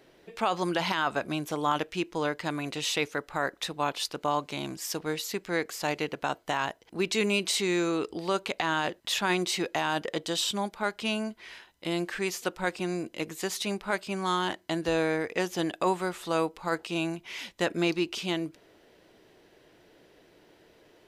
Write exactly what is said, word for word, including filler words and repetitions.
Problem to have. It means a lot of people are coming to Schaefer Park to watch the ball games, so we're super excited about that. We do need to look at trying to add additional parking, increase the parking existing parking lot, and there is an overflow parking that maybe can